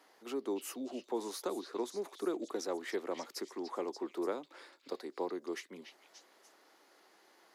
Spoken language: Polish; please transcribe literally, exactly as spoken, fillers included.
Także do odsłuchu pozostałych rozmów, które ukazały się w ramach cyklu Halo Kultura. Do tej pory gośćmi